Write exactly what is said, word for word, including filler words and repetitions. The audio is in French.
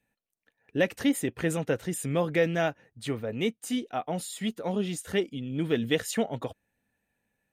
L'actrice et présentatrice Morgana Giovannetti a ensuite enregistré une nouvelle version encore